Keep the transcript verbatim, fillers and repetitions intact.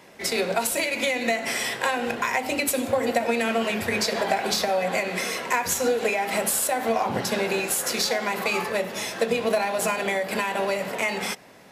Too. I'll say it again that um, I think it's important that we not only preach it but that we show it, and absolutely I've had several opportunities to share my faith with the people that I was on American Idol with, and